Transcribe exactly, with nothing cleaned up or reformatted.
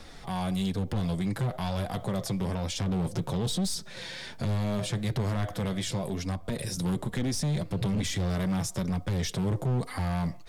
a nie je to úplná novinka, ale akorát som dohral Shadow of the Colossus. Uh, však je to hra, ktorá vyšla už na pé es dva kedysi a potom vyšiel remaster na pé es štyri a